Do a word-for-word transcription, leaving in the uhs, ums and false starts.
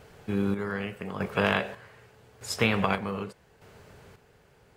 or anything like that. Standby mode.